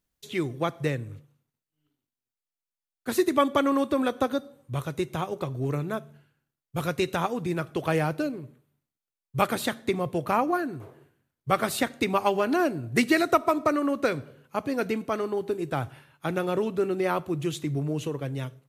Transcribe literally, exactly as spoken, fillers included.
you, what then? Kasi di ba ang panunutom latagat? Baka ti tao kaguranak. Baka ti tao di nagtukayatan. Baka siyak ti mapukawan. Baka siyak ti maawanan. Di dyan natapang panunutom. Api nga din panunutom ita, ang nangarudo ni Apo Diyos ti bumusor kanyak.